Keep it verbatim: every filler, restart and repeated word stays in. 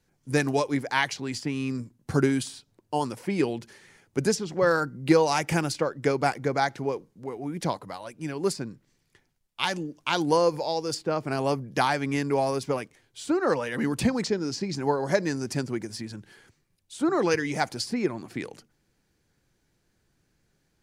than what we've actually seen produce on the field. But this is where, Gil, I kind of start go back go back to what, what we talk about. Like, you know, listen, I I love all this stuff and I love diving into all this, but like sooner or later, I mean, we're ten weeks into the season, we're, we're heading into the tenth week of the season. Sooner or later, you have to see it on the field.